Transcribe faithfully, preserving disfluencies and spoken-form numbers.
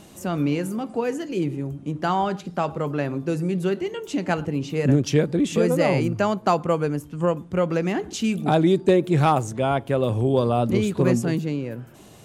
Isso é a mesma coisa ali, viu? Então, onde que tá o problema? Em dois mil e dezoito ainda não tinha aquela trincheira. Não tinha trincheira, Pois é, não. então tá o problema. Esse pro- problema é antigo. Ali tem que rasgar aquela rua lá dos... Ih, conversou, engenheiro.